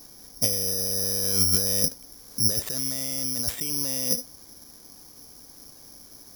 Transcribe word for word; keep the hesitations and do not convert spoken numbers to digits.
ובעצם מנסים